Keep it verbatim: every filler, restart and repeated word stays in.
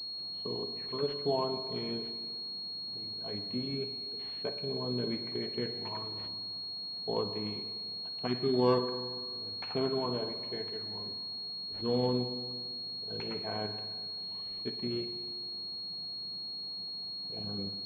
So the first one is the I D. The second one that we created was for the title work. The third one that we created was zone. And we had city and